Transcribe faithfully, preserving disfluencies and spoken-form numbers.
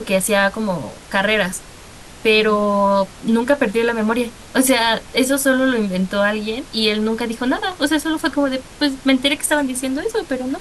que hacía como carreras, pero nunca perdió la memoria. O sea, eso solo lo inventó alguien y él nunca dijo nada. O sea, solo fue como de, pues me enteré que estaban diciendo eso, pero no.